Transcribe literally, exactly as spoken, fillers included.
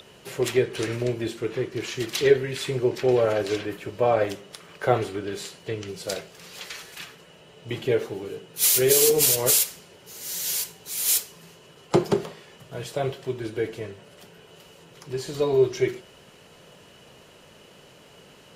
Forget to remove this protective sheet. Every single polarizer that you buy comes with this thing inside. Be careful with it. Spray a little more. Now it's time to put this back in. This is a little tricky.